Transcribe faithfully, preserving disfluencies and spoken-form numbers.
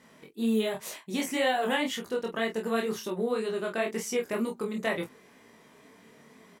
И если раньше кто-то про это говорил, что ой, это какая-то секта, много комментариев.